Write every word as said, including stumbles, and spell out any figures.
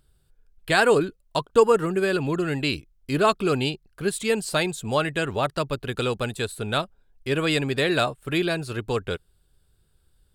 Carroll October రెండువేల మూడు నుండి ఇరాక్లోని క్రిస్టియన్ సైన్స్ మానిటర్ వార్తాపత్రికలో పనిచేస్తున్న ఇరవై ఎనిమిది ఏళ్ల ఫ్రీలాన్స్ రిపోర్టర్.